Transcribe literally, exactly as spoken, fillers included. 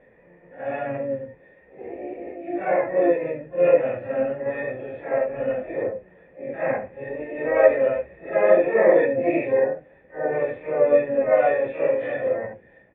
And you can't put it in third person where it just got rid of fuel. You can't. You're either, you're either throwing diesel or it's throwing the biostroke ethanol.